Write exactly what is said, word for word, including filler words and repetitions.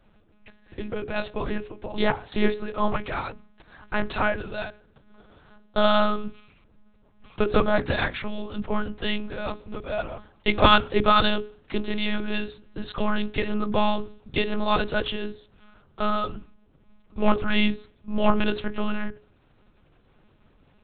In both basketball and football. Yeah, seriously, oh my god. I'm tired of that. Um, but so back to actual important thing uh, about uh, Igbanu continue his, his scoring, getting the ball, getting a lot of touches, um, more threes, more minutes for Joyner.